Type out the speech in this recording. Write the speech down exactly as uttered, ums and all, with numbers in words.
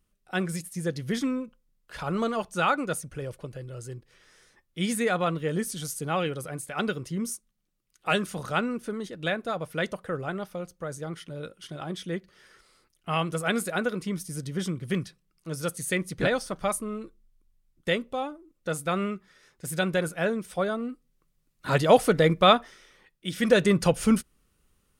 angesichts dieser Division kann man auch sagen, dass sie Playoff-Contender sind. Ich sehe aber ein realistisches Szenario, dass eins der anderen Teams, allen voran für mich Atlanta, aber vielleicht auch Carolina, falls Bryce Young schnell, schnell einschlägt, ähm, dass eines der anderen Teams diese Division gewinnt. Also, dass die Saints die Playoffs ja. verpassen, denkbar. Dass, dann, dass sie dann Dennis Allen feuern, halte ich auch für denkbar. Ich finde halt den Top fünf